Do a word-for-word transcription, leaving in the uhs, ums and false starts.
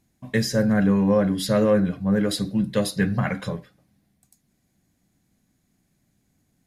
Es análogo al usado en los modelos ocultos de Márkov.